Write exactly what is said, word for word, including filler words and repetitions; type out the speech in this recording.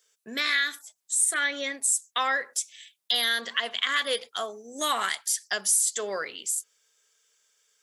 math, science, art, and I've added a lot of stories.